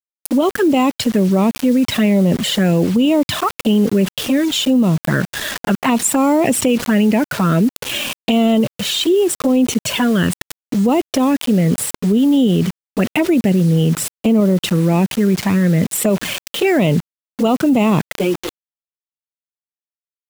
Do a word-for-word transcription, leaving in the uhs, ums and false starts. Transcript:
Welcome back to the Rocky Retirement Show. We are talking with Karen Schumacher of Avsar Estate Planning dot com, and she is going to tell us what documents we need, what everybody needs, in order to rock your retirement. So, Karen, welcome back. Thank you.